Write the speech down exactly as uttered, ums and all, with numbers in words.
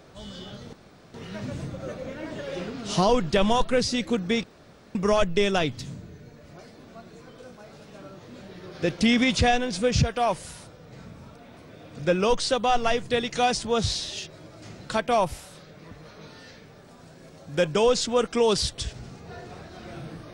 How democracy could be in broad daylight. The T V channels were shut off. The Lok Sabha live telecast was cut off. The doors were closed.